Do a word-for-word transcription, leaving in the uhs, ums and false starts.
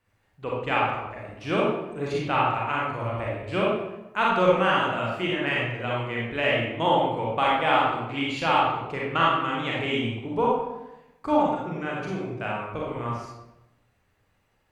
doppiata peggio, recitata ancora peggio, adornata finemente da un gameplay monco, buggato, glitchato, che mamma mia che incubo, con un'aggiunta, proprio una